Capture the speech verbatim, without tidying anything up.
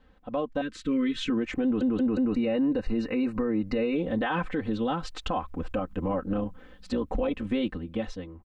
About that story, Sir Richmond was at the end of his Avebury day, and after his last talk with Doctor Martineau, still quite vaguely guessing.